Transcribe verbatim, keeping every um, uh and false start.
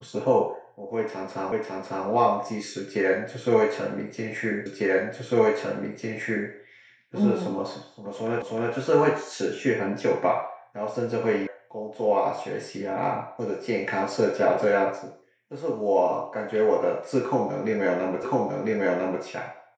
时候我会常常会常常忘记时间，就是会沉迷进去，时间就是会沉迷进去，就是什嗯么怎么说呢？说呢，就是会持续很久吧，然后甚至会影响工作啊、学习啊或者健康、社交这样子。就是我感觉我的自控能力没有那么自控能力没有那么强。